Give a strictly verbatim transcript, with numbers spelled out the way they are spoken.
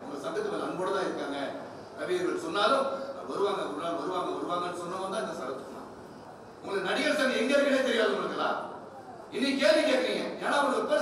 அவங்க சங்கத்தில் அன்போடு தான் இருக்காங்க. கவிஞர்கள் சொன்னாலும் வருவாங்க ஒரு நாள் வருவாங்க வருவாங்கன்னு சொன்னவங்க தான் இந்த சரத்குமார். உங்களுக்கு நடிகர் சங்கம் எங்க இருக்குன்னே தெரியாது உங்களுக்குலாம். இன்னைக்கு கேள்வி கேட்குறீங்க. ஏன்னா உங்களுக்கு